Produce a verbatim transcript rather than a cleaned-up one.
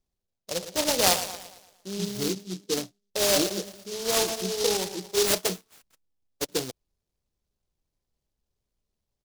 Era super legal. E é, tinha o...